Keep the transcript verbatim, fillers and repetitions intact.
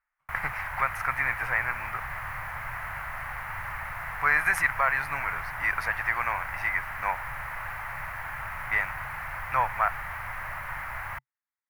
¿Cuántos continentes hay en el mundo? Puedes decir varios números. Y, o sea, yo te digo no y sigues. No. Bien. No, ma.